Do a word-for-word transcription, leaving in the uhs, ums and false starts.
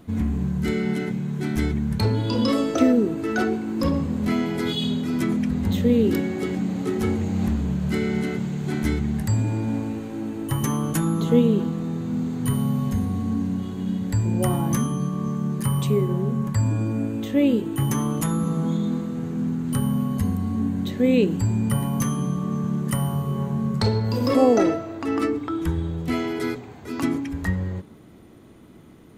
two, three, three, one, two, three, three, four,